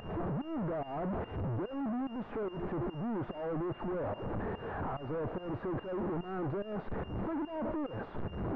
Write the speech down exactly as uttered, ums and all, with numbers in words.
He, God, gave you the strength to produce all this wealth. Isaiah forty-six eight reminds us, think about this.